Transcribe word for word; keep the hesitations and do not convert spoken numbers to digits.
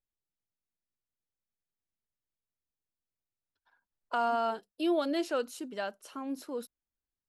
呃，因为我那时候去比较仓促，